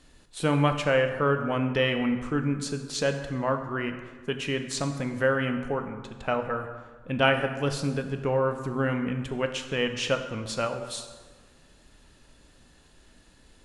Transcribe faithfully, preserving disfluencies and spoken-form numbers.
So much I had heard one day when Prudence had said to Marguerite that she had something very important to tell her, and I had listened at the door of the room into which they had shut themselves.